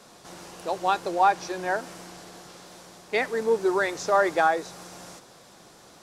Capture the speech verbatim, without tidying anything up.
Don't want the watch in there. Can't remove the ring, sorry guys.